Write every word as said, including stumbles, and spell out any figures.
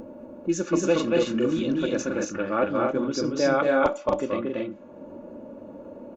Diese Verbrechen dürfen nie in Vergessenheit geraten und wir müssen der Opfer gedenken.